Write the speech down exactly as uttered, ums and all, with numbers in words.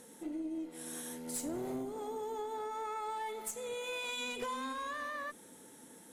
존재가